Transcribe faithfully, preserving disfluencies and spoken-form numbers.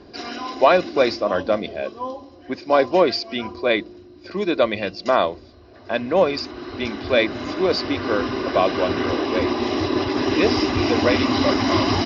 While placed on our dummy head, with my voice being played through the dummy head's mouth, and noise being played through a speaker about one meter away. This is a ratings dot com